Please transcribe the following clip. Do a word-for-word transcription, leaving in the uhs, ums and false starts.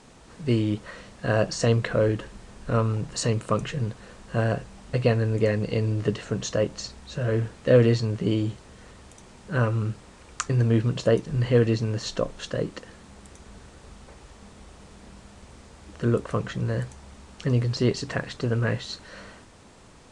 the uh, same code, um, the same function uh, again and again in the different states. So there it is in the um, in the movement state, and here it is in the stop state, the look function there, and you can see it's attached to the mouse.